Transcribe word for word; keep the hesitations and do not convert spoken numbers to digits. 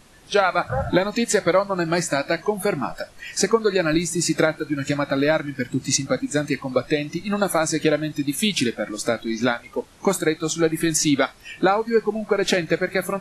Java. La notizia però non è mai stata confermata. Secondo gli analisti si tratta di una chiamata alle armi per tutti i simpatizzanti e combattenti in una fase chiaramente difficile per lo Stato islamico, costretto sulla difensiva. L'audio è comunque recente perché affronta